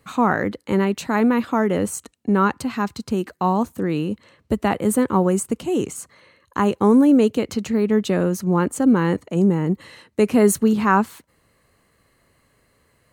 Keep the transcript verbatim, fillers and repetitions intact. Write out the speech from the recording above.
hard, and I try my hardest not to have to take all three, but that isn't always the case. I only make it to Trader Joe's once a month, amen, because we have